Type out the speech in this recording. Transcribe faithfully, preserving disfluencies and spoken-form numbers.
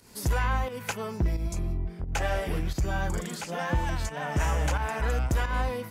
Slide for me, hey. When you slide, when you slide, when you slide, I'll ride or die